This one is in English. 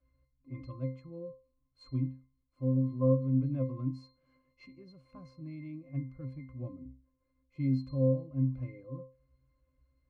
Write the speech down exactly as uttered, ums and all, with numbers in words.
Intellectual, sweet, full of love and benevolence, she is a fascinating and perfect woman. She is tall and pale,